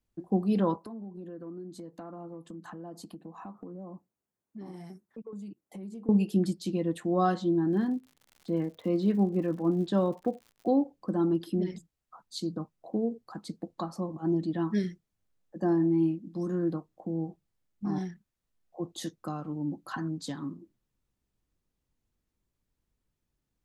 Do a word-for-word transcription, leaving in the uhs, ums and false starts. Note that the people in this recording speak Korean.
고기를 어떤 고기를 넣는지에 따라서 좀 달라지기도 하고요. 어 네. 돼지고지 돼지고기 김치찌개를 좋아하시면은 이제 돼지고기를 먼저 볶고 그다음에 네. 김치 같이 넣고 같이 볶아서 마늘이랑 네. 그다음에 물을 넣고 어 네. 고춧가루 뭐 간장